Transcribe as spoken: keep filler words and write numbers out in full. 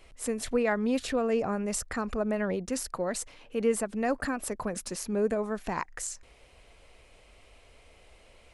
Since we are mutually on this complementary discourse, it is of no consequence to smooth over facts.